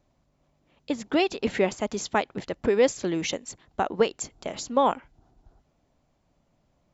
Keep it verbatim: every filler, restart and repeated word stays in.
It's great if you're satisfied with the previous solutions, but wait, there's more.